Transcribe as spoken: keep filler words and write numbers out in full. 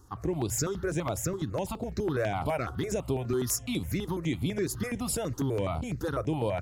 a promoção e preservação de nossa cultura. Parabéns a todos e viva o Divino Espírito Santo. Imperador.